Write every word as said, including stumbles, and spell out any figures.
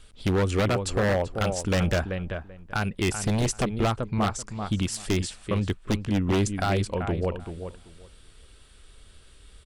He was rather he was tall, tall and slender, slender and a and sinister and black, black mask hid his face from the quickly raised eyes of the ward.